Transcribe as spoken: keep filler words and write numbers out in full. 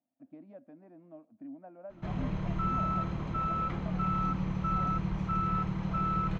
quería tener en un tribunal oral.